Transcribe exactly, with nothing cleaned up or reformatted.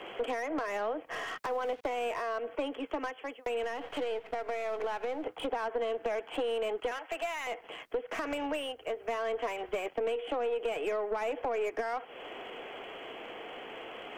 Karen Miles. I want to say um, thank you so much for joining us. Today is February eleventh, two thousand thirteen, and don't forget, this coming week is Valentine's Day, so make sure you get your wife or your girlfriend